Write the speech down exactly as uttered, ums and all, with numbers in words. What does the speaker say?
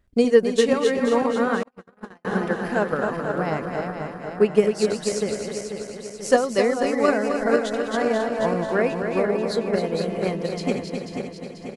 Neither the children nor I under cover on the wagon. We get so sick. So there they were, perched high up on great rolls of bedding and a tent.